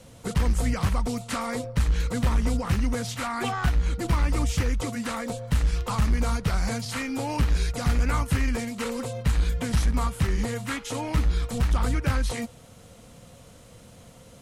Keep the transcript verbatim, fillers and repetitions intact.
We come for you have a good time. Me want you want you waistline. Me want you shake your behind. I'm in a dancing mood, girl, and I'm feeling good. This is my favorite tune. Put on you dancing.